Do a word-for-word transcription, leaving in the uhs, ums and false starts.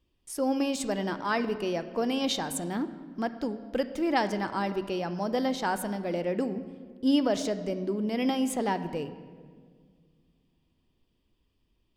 ಸೋಮೇಶ್ವರನ ಆಳ್ವಿಕೆಯ ಕೊನೆಯ ಶಾಸನ ಮತ್ತು ಪೃಥ್ವಿರಾಜನ ಆಳ್ವಿಕೆಯ ಮೊದಲ ಶಾಸನಗಳೆರಡೂ ಈ ವರ್ಷದ್ದೆಂದು ನಿರ್ಣಯಿಸಲಾಗಿದೆ.